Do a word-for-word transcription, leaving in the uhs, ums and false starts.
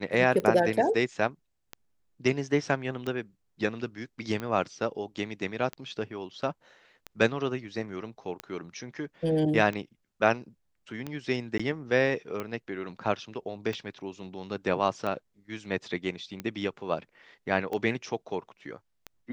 Yani eğer Altyapı ben derken? denizdeysem, denizdeysem yanımda ve yanımda büyük bir gemi varsa, o gemi demir atmış dahi olsa ben orada yüzemiyorum, korkuyorum. Çünkü Hmm. yani ben suyun yüzeyindeyim ve örnek veriyorum karşımda on beş metre uzunluğunda devasa yüz metre genişliğinde bir yapı var. Yani o beni çok korkutuyor.